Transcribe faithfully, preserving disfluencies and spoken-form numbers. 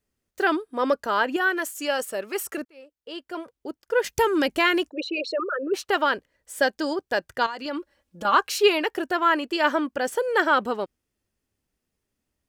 मित्रं मम कार्यानस्य सर्विस् कृते एकम् उत्कृष्टं मेक्यानिक् विशेषम् अन्विष्टवान्, स तु तत्कार्यं दाक्ष्येण कृतवान् इति अहं प्रसन्नः अभवम्।